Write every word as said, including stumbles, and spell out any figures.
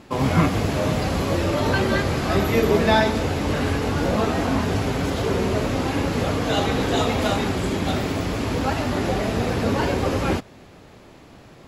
Thank you. Good night.